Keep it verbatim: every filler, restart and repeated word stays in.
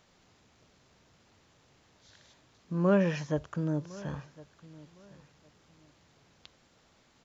можешь заткнуться